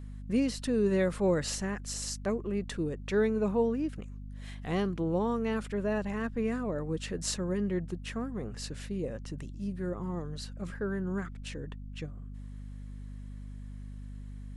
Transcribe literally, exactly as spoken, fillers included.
These two therefore sat stoutly to it during the whole evening, and long after that happy hour which had surrendered the charming Sophia to the eager arms of her enraptured Joan.